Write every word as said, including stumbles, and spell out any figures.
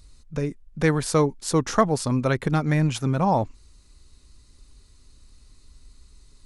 They, they were so, so troublesome that I could not manage them at all.